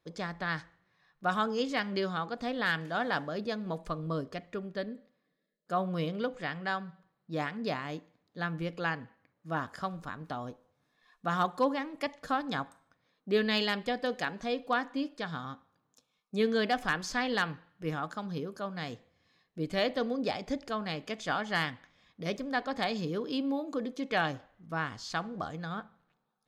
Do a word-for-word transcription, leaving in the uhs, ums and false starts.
của cha ta. Và họ nghĩ rằng điều họ có thể làm đó là bởi dâng một phần mười cách trung tín, cầu nguyện lúc rạng đông, giảng dạy, làm việc lành và không phạm tội. Và họ cố gắng cách khó nhọc. Điều này làm cho tôi cảm thấy quá tiếc cho họ. Nhiều người đã phạm sai lầm vì họ không hiểu câu này. Vì thế tôi muốn giải thích câu này cách rõ ràng để chúng ta có thể hiểu ý muốn của Đức Chúa Trời và sống bởi nó.